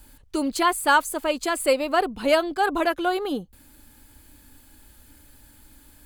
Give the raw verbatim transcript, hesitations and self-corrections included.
तुमच्या साफसफाईच्या सेवेवर भयंकर भडकलोय मी.